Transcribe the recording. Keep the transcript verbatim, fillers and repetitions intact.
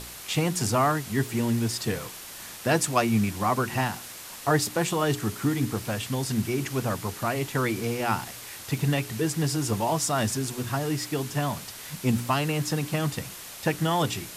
Chances are you're feeling this too. That's why you need Robert Half. Our specialized recruiting professionals engage with our proprietary A I to connect businesses of all sizes with highly skilled talent in finance and accounting, technology,